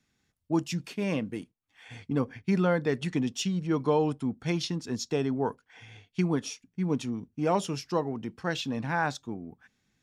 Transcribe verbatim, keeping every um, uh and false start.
what you can be. You know, he learned that you can achieve your goals through patience and steady work. He went, he went to, he also struggled with depression in high school.